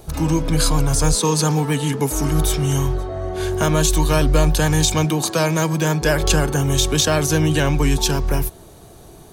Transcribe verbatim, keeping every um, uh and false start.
گروب میخوان اصلا سازمو بگیر با فلوت میام، همش تو قلبم تنش، من دختر نبودم درک کردمش، به شرزه میگم با یه چپ رفت